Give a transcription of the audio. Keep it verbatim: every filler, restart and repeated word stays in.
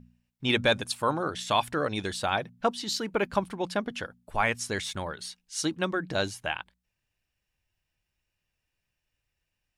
Need a bed that's firmer or softer on either side? Helps you sleep at a comfortable temperature, quiets their snores. Sleep Number does that.